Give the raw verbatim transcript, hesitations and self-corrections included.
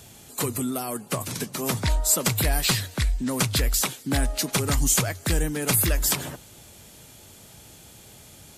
कोई बुलाओ डॉक्टर को, सब कैश नो चेक्स, मैं चुप रहूं स्वैग करे मेरा फ्लेक्स।